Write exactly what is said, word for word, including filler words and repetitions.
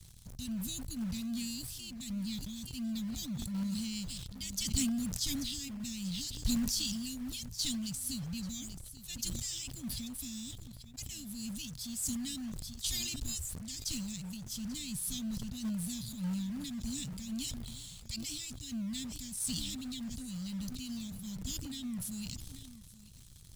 Tuần vô cùng đáng nhớ khi bản nhạc Latin nóng bỏng của mùa hè đã trở thành một trong hai bài hát thống trị lâu nhất trong lịch sử Billboard. Và chúng ta hãy cùng khám phá. Bắt đầu với vị trí số năm, Charlie Puth đã trở lại vị trí này sau một tuần ra khỏi nhóm năm thứ hạng cao nhất. Cách đây hai tuần, nam ca sĩ hai mươi lăm tuổi lần đầu tiên lọt vào top năm với